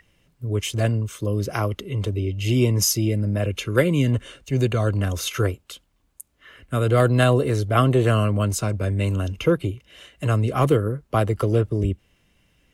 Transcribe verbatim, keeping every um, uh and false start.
which then flows out into the Aegean Sea and the Mediterranean through the Dardanelles Strait. Now, the Dardanelles is bounded on one side by mainland Turkey, and on the other by the Gallipoli.